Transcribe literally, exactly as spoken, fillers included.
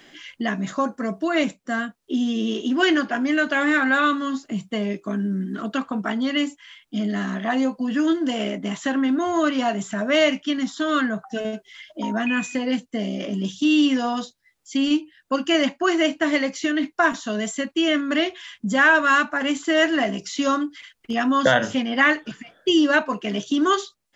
la mejor propuesta. Y, y bueno, también la otra vez hablábamos este, con otros compañeros en la Radio Cuyún de, de hacer memoria, de saber quiénes son los que eh, van a ser este, elegidos, ¿sí? Porque después de estas elecciones PASO de septiembre ya va a aparecer la elección, digamos, claro, general efectiva, porque elegimos